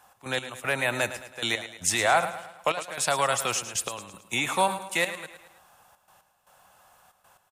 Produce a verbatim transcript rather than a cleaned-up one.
που είναι ελληνοφρένια τελεία νετ τελεία τζι άρ. Πολλές ευχαριστίες αγοραστός είναι στον ήχο και